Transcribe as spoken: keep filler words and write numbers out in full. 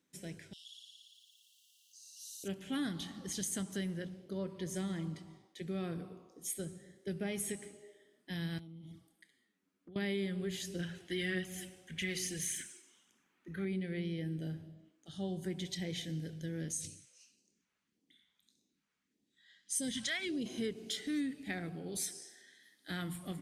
It's like, but a plant is just something that God designed to grow. It's the, the basic um, way in which the, the earth produces the greenery and the, the whole vegetation that there is. So today we heard two parables um, of